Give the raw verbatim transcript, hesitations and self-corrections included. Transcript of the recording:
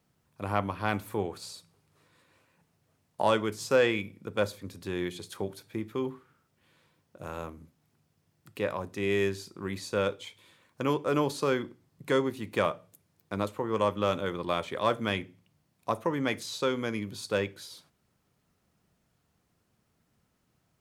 and I had my hand forced, I would say the best thing to do is just talk to people, um, get ideas, research, and and also go with your gut. And that's probably what I've learned over the last year. I've made, I've probably made so many mistakes.